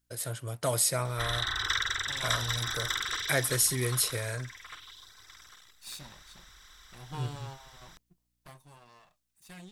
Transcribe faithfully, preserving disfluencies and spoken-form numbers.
像什么稻香啊，还有那个爱在西元前。是是，然后。嗯包括像